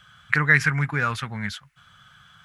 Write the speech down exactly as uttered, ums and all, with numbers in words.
Creo que hay que ser muy cuidadoso con eso.